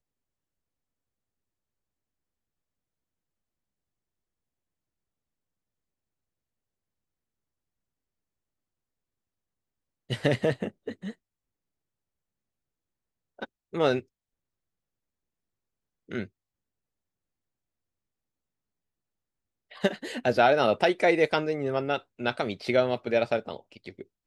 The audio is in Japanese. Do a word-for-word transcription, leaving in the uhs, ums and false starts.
まあ、うん。あ、じゃああれなの、大会で完全に、ま、な、中身違うマップでやらされたの、結局。